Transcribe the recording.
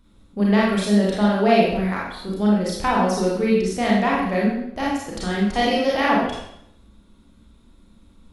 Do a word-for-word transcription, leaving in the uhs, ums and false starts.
When Nackerson had gone away, perhaps with one of his pals who agreed to stand back of him, that's the time Teddy lit out.